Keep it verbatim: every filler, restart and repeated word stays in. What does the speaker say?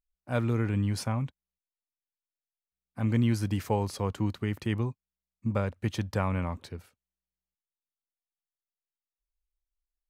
I've loaded a new sound. I'm going to use the default sawtooth wavetable, but pitch it down an octave.